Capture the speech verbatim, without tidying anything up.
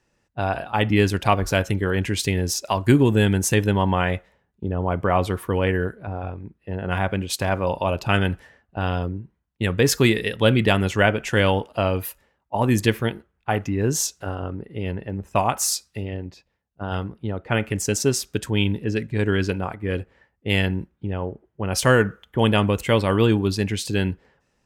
uh, ideas or topics that I think are interesting is I'll Google them and save them on my, you know, my browser for later. Um, and, and I happen just to have a, a lot of time. And, um, you know, basically it led me down this rabbit trail of all these different ideas um, and, and thoughts and, um, you know, kind of consensus between is it good or is it not good? And, you know, when I started going down both trails, I really was interested in